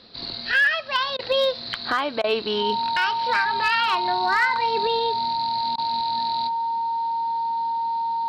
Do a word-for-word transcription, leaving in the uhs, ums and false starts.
Hi, baby. Hi, baby. I saw my hello, baby.